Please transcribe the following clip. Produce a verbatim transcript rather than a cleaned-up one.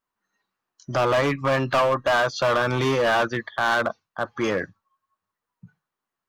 The light went out as suddenly as it had appeared.